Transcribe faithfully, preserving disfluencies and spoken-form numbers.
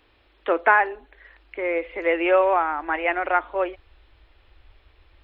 total que se le dio a Mariano Rajoy